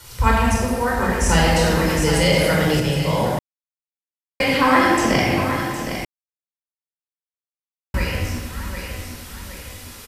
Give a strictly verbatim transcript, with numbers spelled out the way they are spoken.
podcast before. We're excited to revisit from a new angle. And how are you today?